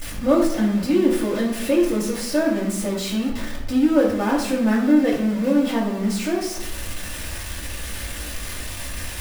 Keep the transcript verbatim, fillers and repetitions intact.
"Most undutiful and faithless of servants," said she, "do you at last remember that you really have a mistress?"